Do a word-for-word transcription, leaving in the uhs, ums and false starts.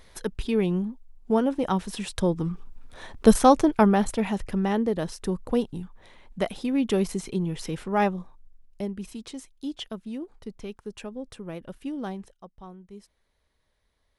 Appearing, one of the officers told them, "The Sultan our master hath commanded us to acquaint you that he rejoices in your safe arrival, and beseeches each of you to take the trouble to write a few lines upon this."